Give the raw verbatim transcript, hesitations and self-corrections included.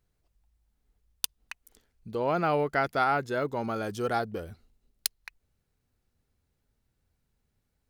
Dɔwɔnawo katã adze egɔme le dzoɖagbe.